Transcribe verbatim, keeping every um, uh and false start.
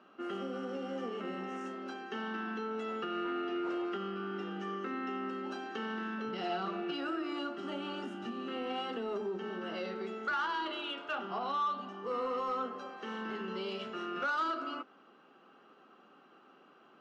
Now Muriel plays piano every Friday at the Hollywood, and they brought me